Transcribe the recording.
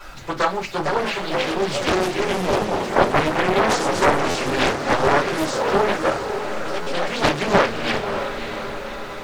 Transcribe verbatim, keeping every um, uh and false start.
Потому что больше ничего сделать не могут. Не приносят сами себе, а столько, что делать не могут.